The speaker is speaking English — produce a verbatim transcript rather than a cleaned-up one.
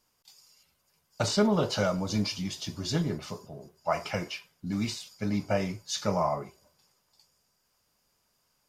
A similar term was introduced to Brazilian football by coach Luis Felipe Scolari.